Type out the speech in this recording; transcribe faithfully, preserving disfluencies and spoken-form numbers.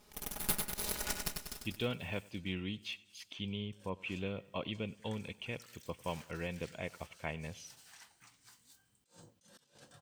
You don't have to be rich, skinny, popular, or even own a cap to perform a random act of kindness.